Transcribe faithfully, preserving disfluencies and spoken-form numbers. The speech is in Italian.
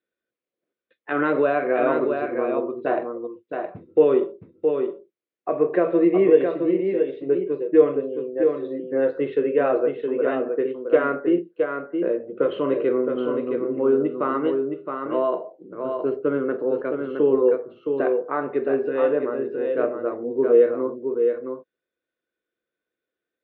È una guerra, è una guerra, è ovvio che poi, poi ha bloccato di vivere, ha di vivere in situazioni nella striscia di Gaza, striscia di Gaza che sono canti, canti eh, di persone che non, persone che non muoiono di fame, di fame, no, la situazione non è provocata solo, solo cioè, anche da Israele, ma è provocata da un governo, un governo